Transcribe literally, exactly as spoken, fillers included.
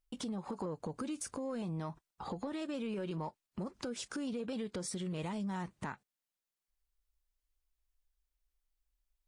域の保護を国立公園の保護レベルよりももっと低いレベルとする狙いがあった。